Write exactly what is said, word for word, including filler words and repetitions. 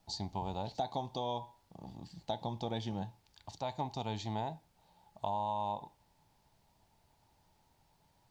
musím povedať. V takomto, v takomto režime. V takomto režime. Uh,